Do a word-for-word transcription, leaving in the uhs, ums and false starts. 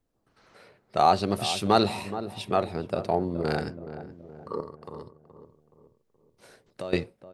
طيب عشان ما فيش ملح، مفيش ملح انت هتعوم. آه، آه. طيب.